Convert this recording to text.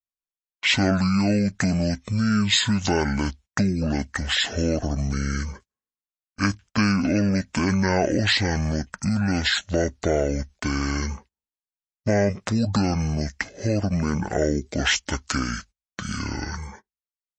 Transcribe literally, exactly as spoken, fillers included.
Se oli joutunut niin syvälle tuuletushormiin, ettei ollut enää osannut ylös vapauteen, vaan pudonnut hormin aukosta keittiöön.